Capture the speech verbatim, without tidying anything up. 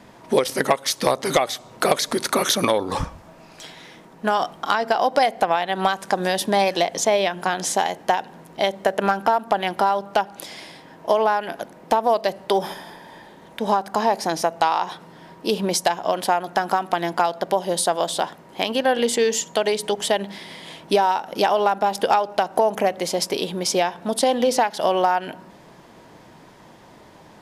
vuodesta kaksituhattakaksikymmentäkaksi on ollut. No aika opettavainen matka myös meille Seijan kanssa, että, että tämän kampanjan kautta ollaan tavoitettu tuhatkahdeksansataa ihmistä on saanut tämän kampanjan kautta Pohjois-Savossa henkilöllisyystodistuksen ja, ja ollaan päästy auttaa konkreettisesti ihmisiä, mutta sen lisäksi ollaan